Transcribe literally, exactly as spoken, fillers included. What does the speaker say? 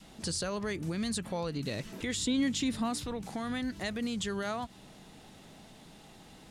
to celebrate Women's Equality Day. Here's Senior Chief Hospital Corpsman Ebony Jarrell